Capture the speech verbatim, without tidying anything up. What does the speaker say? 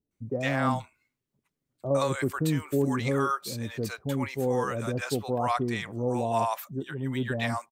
down, down oh, for, for tune forty hertz, and it's a twenty-four uh, decibel Brock Dave roll off. You're, you're, you're down